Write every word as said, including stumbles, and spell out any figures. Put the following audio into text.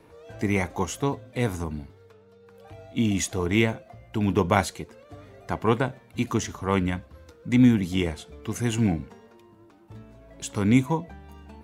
τριακοστό έβδομο. Η ιστορία του Μουντομπάσκετ. Τα πρώτα είκοσι χρόνια δημιουργίας του θεσμού. Στον ήχο